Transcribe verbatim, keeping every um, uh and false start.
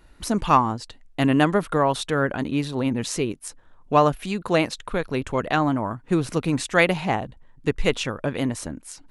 Simpson paused, and a number of girls stirred uneasily in their seats, while a few glanced quickly toward Eleanor, who was looking straight ahead, the picture of innocence.